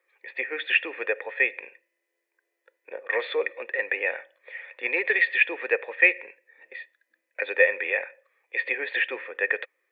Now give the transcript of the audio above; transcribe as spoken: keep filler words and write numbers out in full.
ist die höchste Stufe der Propheten. Rasul und Anbiya. Die niedrigste Stufe der Propheten, ist, also der Anbiya, ist die höchste Stufe der Getroffenen.